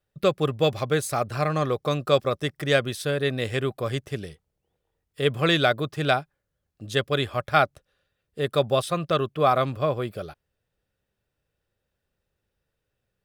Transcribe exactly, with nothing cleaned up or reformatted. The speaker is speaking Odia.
ଅଭୂତପୂର୍ବ ଭାବେ ସାଧାରଣ ଲୋକଙ୍କ ପ୍ରତିକ୍ରିୟା ବିଷୟରେ ନେହେରୁ କହିଥିଲେ, ଏଭଳି ଲାଗୁଥିଲା ଯେପରି ହଠାତ୍ ଏକ ବସନ୍ତ ଋତୁ ଆରମ୍ଭ ହୋଇଗଲା ।